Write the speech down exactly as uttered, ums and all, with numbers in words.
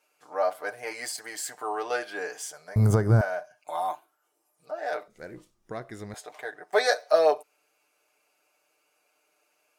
rough, and he used to be super religious and things like that. Wow. No, yeah, Eddie Brock is a messed up character. But yeah, uh,